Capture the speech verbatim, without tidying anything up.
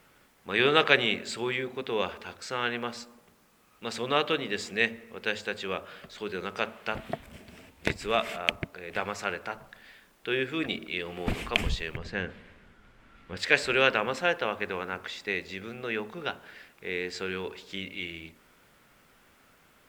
まあ、世の中にそういうことはたくさんあります。まあ、その後にですね、私たちはそうではなかった、実は騙されたというふうに思うのかもしれません。しかしそれは騙されたわけではなくして、自分の欲がそれを引き